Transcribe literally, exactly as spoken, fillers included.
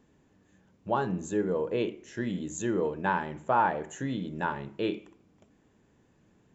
one zero eight three zero nine five three nine eight.